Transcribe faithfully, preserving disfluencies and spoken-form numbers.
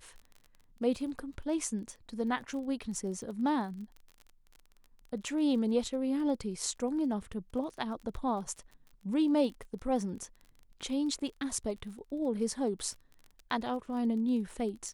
made him complacent to the natural weaknesses of man. A dream and yet a reality strong enough to blot out the past, remake the present, change the aspect of all his hopes, and outline a new fate.